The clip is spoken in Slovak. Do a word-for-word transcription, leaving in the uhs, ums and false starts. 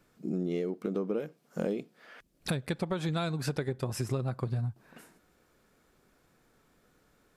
nie je úplne dobré, hej. Hej, keď to beží na Linuxe, tak je to asi zle nakodené.